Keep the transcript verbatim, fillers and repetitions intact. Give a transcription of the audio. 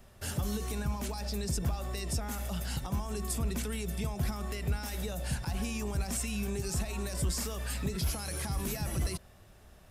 I'm looking at my watch and it's about that time. uh, I'm only twenty-three if you don't count that nine, yeah. I hear you when I see you, niggas hating, that's what's up. Niggas try to call me out, but they